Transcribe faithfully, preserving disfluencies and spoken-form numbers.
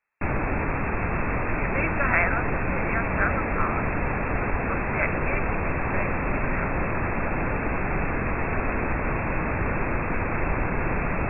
Später heiratete er seine Frau und einige Kinder.